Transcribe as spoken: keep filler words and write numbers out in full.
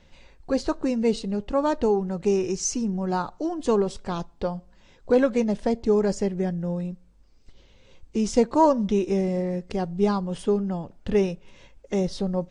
Questo qui invece ne ho trovato uno che simula un solo scatto, quello che in effetti ora serve a noi. I secondi eh, che abbiamo sono tre, eh, sono